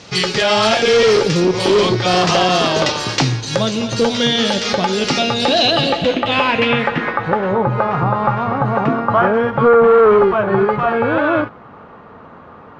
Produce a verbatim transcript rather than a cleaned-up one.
प्यार हो कहा मन तुम्हें पल पल पुकारे हो कहा मन पल पल